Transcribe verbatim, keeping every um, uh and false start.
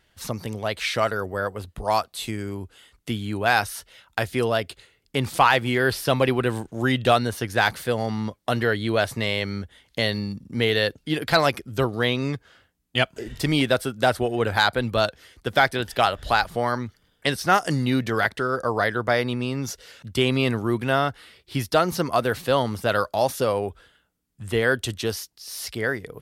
something like Shudder where it was brought to the U S, I feel like in five years, somebody would have redone this exact film under a U S name and made it, you know, kind of like The Ring. Yep. To me, that's a, that's what would have happened. But the fact that it's got a platform, and it's not a new director or writer by any means, Damian Rugna, he's done some other films that are also there to just scare you.